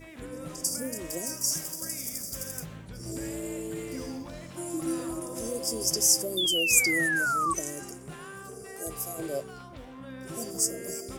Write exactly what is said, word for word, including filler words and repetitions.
Accused a stranger of stealing your handbag. Then found it innocently.